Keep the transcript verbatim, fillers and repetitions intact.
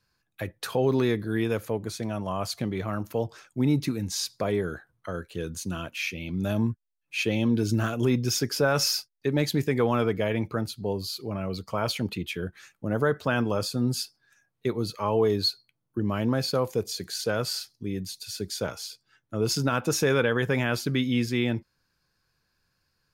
I totally agree that focusing on loss can be harmful. We need to inspire our kids, not shame them. Shame does not lead to success. It makes me think of one of the guiding principles when I was a classroom teacher. Whenever I planned lessons, it was always remind myself that success leads to success. Now, this is not to say that everything has to be easy and